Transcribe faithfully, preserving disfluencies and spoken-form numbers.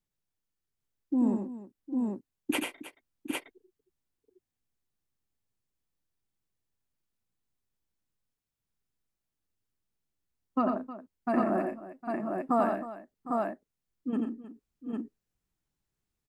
うん。うん。はい。はいはいはいはいはいはいはい。うん。うん。